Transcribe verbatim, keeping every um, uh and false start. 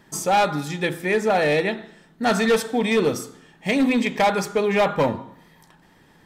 avançados de defesa aérea nas Ilhas Kurilas, reivindicadas pelo Japão.